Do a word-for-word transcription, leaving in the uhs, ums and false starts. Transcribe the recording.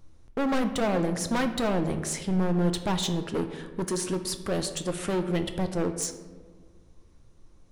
"Oh, my darlings, my darlings," he murmured passionately, with his lips pressed to the fragrant petals.